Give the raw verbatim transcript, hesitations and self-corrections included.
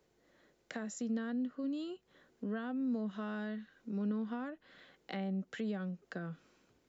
Kasinadhuni Ram Manohar and Priyanka